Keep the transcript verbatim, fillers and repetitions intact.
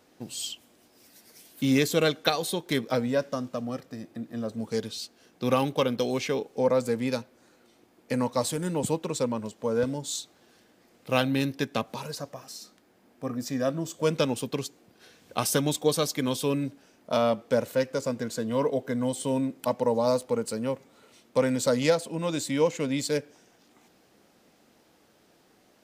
Y eso era el caso que había tanta muerte en, en las mujeres. Duraron cuarenta y ocho horas de vida. En ocasiones nosotros, hermanos, podemos realmente tapar esa paz. Porque si darnos cuenta, nosotros hacemos cosas que no son uh, perfectas ante el Señor o que no son aprobadas por el Señor. Pero en Isaías uno dieciocho dice,